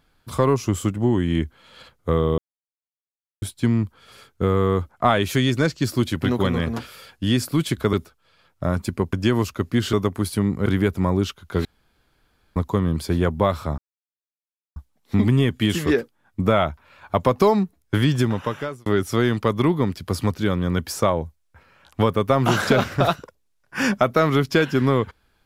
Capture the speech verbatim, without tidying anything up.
хорошую судьбу и... Э, допустим... Э, а, еще есть, знаешь, какие случаи прикольные? Ну-ка, ну-ка, ну. Есть случаи, когда, а, типа, девушка пишет, допустим, «Привет, малышка, как знакомимся, я Баха». Мне пишут. Тебе? Да. А потом, видимо, показывает своим подругам, типа, смотри, он мне написал. Вот, а там же в чате... А там же в чате, ну...